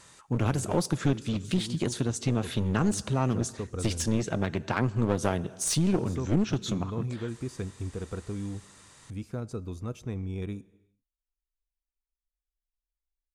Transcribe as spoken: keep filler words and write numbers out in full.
Und du hattest ausgeführt, wie wichtig es für das Thema Finanzplanung ist, sich zunächst einmal Gedanken über seine Ziele und Wünsche zu machen.